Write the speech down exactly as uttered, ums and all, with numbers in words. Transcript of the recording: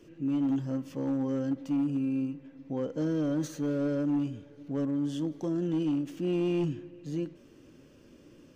من هفواته وآثامه وارزقني فيه ذكر